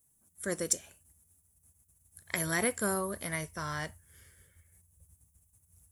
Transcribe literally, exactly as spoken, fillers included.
for the day. I let it go and I thought,